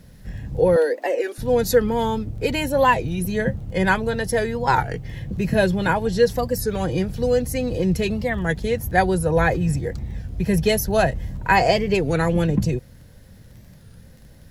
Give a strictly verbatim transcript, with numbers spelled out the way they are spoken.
or an influencer mom, it is a lot easier. And I'm going to tell you why. Because when I was just focusing on influencing and taking care of my kids, that was a lot easier. Because guess what? I edited when I wanted to.